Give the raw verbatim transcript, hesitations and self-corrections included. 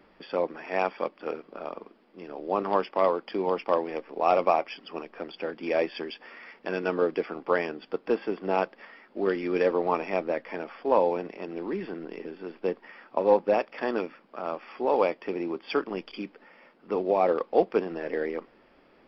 We sell them a half up to uh, you know one horsepower, two horsepower. We have a lot of options when it comes to our de-icers and a number of different brands. But this is not where you would ever want to have that kind of flow, and, and the reason is is that although that kind of uh, flow activity would certainly keep the water open in that area,